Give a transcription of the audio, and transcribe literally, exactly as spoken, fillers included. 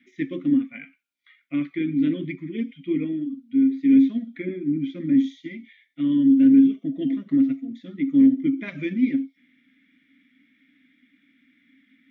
c'est pas comment faire. Alors que nous allons découvrir tout au long de ces leçons que nous sommes magiciens en, dans la mesure qu'on comprend comment ça fonctionne et qu'on peut parvenir